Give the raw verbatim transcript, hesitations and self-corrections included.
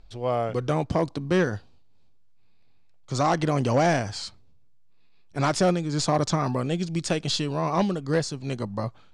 That's why. But don't poke the bear. Cause I'll get on your ass. And I tell niggas this all the time, bro. Niggas be taking shit wrong. I'm an aggressive nigga, bro.